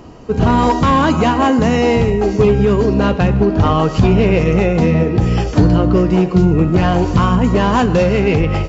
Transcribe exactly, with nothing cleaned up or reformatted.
葡萄啊呀嘞，唯有那白葡萄甜。葡萄沟的姑娘啊呀嘞。